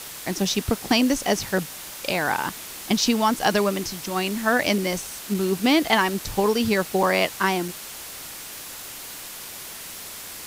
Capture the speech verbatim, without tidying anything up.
And so she proclaimed this as her era. And she wants other women to join her in this movement. And I'm totally here for it. I am